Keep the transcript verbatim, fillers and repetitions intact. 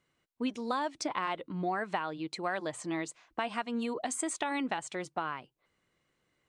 We'd love to add more value to our listeners by having you assist our investors buy.